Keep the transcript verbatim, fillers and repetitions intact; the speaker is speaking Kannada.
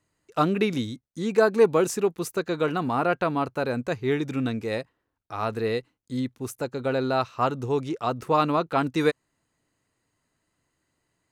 ಅಂಗ್ಡಿಲಿ ಈಗಾಗ್ಲೇ ಬಳ್ಸಿರೋ ಪುಸ್ತಕಗಳ್ನ ಮಾರಾಟ ಮಾಡ್ತಾರೆ ಅಂತ ಹೇಳಿದ್ರು ನಂಗೆ, ಆದ್ರೆ ಈ ಪುಸ್ತಕಗಳೆಲ್ಲ ಹರ್ದ್ಹೋಗಿ ಅಧ್ವಾನ್ವಾಗ್ ಕಾಣ್ತಿವೆ.